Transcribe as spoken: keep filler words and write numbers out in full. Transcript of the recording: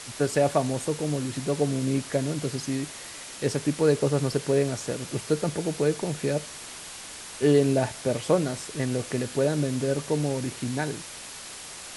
usted sea famoso como Luisito Comunica, ¿no? Entonces sí, ese tipo de cosas no se pueden hacer. Usted tampoco puede confiar en las personas, en lo que le puedan vender como original.